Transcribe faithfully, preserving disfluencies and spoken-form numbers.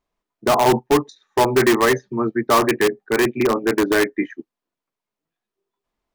The outputs from the device must be targeted correctly on the desired tissue.